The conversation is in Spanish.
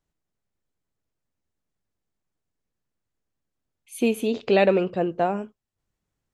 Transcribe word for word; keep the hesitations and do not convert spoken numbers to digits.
Sí, sí, claro, me encanta.